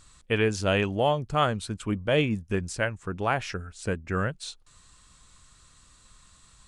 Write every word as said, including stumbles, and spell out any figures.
"It is a long time since we bathed in Sanford Lasher," said Durrance.